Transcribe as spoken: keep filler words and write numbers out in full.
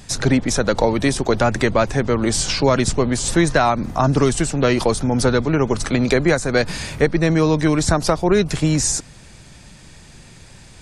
გრიპისა და კოვიდის უკვე დადგება თებერვლის შუა რიცხვებისთვის და ამ დროისთვის უნდა იყოს მომზადებული როგორც კლინიკები, ასევე ეპიდემიოლოგიური სამსახური დღის